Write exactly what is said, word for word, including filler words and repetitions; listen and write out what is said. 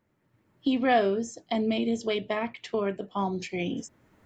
He rose and made his way back toward the palm trees.